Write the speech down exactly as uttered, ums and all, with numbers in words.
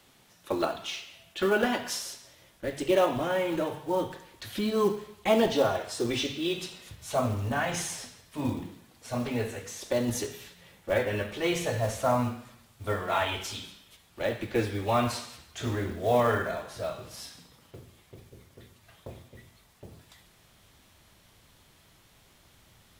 for lunch, to relax, right? To get our mind off work, to feel energized. So we should eat some nice food, something that's expensive, right? And a place that has some variety, right? Because we want to reward ourselves.